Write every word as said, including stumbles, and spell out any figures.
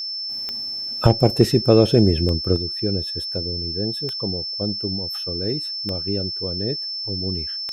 Ha participado asimismo en producciones estadounidenses como "Quantum of Solace", "Marie Antoinette" o "Munich".